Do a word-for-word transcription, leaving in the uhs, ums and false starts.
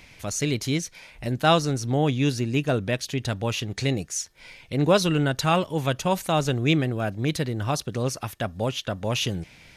facilities, and thousands more use illegal backstreet abortion clinics. In KwaZulu-Natal, over twelve thousand women were admitted in hospitals after botched abortions.